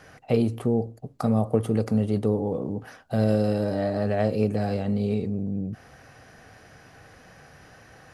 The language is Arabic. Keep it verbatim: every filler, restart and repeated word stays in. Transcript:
حيث كما قلت لك نجد آه، العائلة يعني